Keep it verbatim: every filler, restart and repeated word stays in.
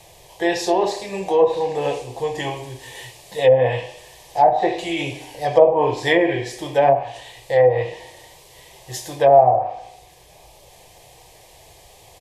pessoas que não gostam do, do conteúdo, é, acham que é baboseiro estudar, é, estudar